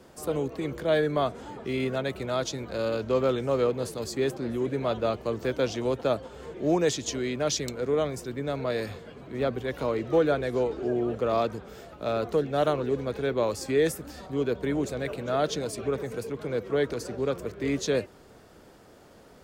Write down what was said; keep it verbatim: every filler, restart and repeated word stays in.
u tim krajevima i na neki način doveli nove, odnosno osvijestili ljudima da kvaliteta života u Unešiću i našim ruralnim sredinama je, ja bih rekao, i bolja nego u gradu. To naravno ljudima treba osvijestiti, ljude privući na neki način, osigurati infrastrukturne projekte, osigurati vrtiće.